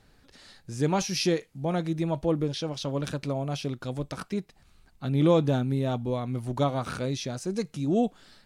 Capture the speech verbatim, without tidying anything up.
זה משהו שבוא נגיד אם הפועל באר שבע עכשיו הולכת לעונה של קרבות תחתית, אני לא יודע מי יהיה בו המבוגר האחראי שיעשה את זה, כי הוא